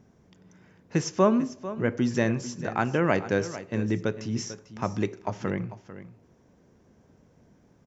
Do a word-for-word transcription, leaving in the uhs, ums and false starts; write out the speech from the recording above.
His firm represents the underwriters in Liberty's public offering.